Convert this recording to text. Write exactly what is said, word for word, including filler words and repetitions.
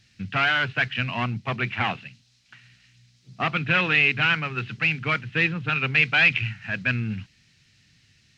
entire section on public housing. Up until the time of the Supreme Court decision, Senator Maybank had been